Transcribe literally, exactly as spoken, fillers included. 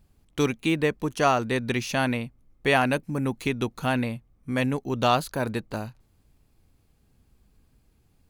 ਤੁਰਕੀ ਦੇ ਭੂਚਾਲ ਦੇ ਦ੍ਰਿਸ਼ਾਂ ਨੇ ਭਿਆਨਕ ਮਨੁੱਖੀ ਦੁੱਖਾਂ ਨੇ ਮੈਨੂੰ ਉਦਾਸ ਕਰ ਦਿੱਤਾ।